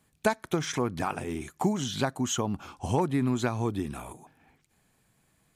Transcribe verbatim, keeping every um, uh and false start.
Tak to šlo ďalej, kus za kusom, hodinu za hodinou.